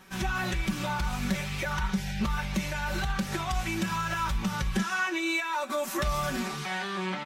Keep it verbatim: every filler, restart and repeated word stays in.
Mattina alla colina, la mattina go front.